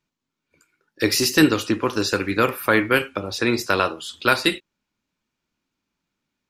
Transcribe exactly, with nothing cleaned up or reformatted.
Existen dos tipos de servidor Firebird para ser instalados: Classic